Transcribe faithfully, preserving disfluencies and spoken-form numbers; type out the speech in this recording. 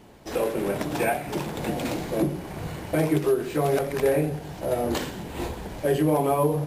Consulting with Jack. So, thank you for showing up today. Um, as you all know,